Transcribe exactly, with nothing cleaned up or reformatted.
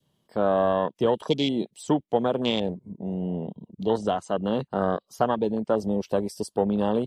tie odchody sú pomerne mm, dosť zásadné. Sama Beneta sme už takisto spomínali.